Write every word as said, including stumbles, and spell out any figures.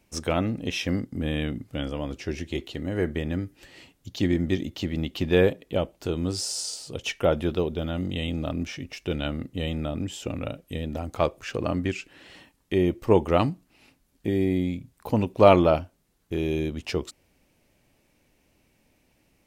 Özgan, eşim, aynı zamanda çocuk hekimi ve benim iki bin bir iki bin ikide yaptığımız Açık Radyo'da o dönem yayınlanmış, üç dönem yayınlanmış, sonra yayından kalkmış olan bir e, program. E, konuklarla e, birçok